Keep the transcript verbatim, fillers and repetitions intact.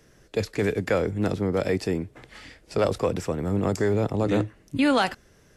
let's give it a go, and that was when we were about eighteen. So that was quite a defining moment. I agree with that. I like yeah. that. You were like,